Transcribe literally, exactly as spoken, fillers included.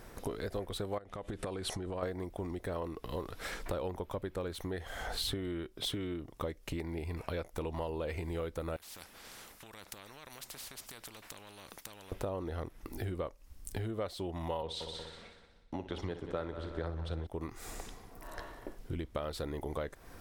että onko se vain kapitalismi vai niin kuin mikä on, on, tai onko kapitalismi syy, syy kaikkiin niihin ajattelumalleihin, joita näissä puretaan. Varmasti siis tietyllä tavalla, tavalla tämä on ihan hyvä, hyvä summaus, mutta jos mietitään niin sit ihan semmoisen niin ylipäänsä niin kaik,